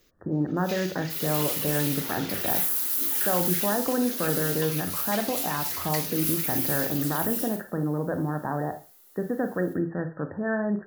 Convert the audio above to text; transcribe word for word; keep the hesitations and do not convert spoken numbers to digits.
And mothers are still bearing the brunt of this. So before I go any further, there's an incredible app called Baby Center, and Robin's going to explain a little bit more about it. This is a great resource for parents,